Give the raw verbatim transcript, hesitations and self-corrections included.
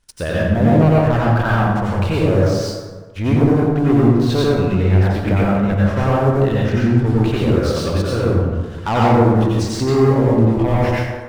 that may not have come from chaos, Juno Blue certainly has begun in a proud and truthful chaos of its own, out of which it still only partial